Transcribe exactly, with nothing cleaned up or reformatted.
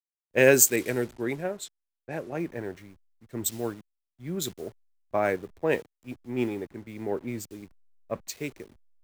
As they enter the greenhouse, that light energy becomes more usable by the plant, meaning it can be more easily uptaken